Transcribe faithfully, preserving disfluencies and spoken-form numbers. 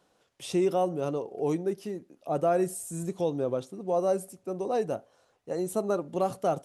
bir şeyi kalmıyor. Hani oyundaki adaletsizlik olmaya başladı. Bu adaletsizlikten dolayı da ya insanlar bıraktı artık.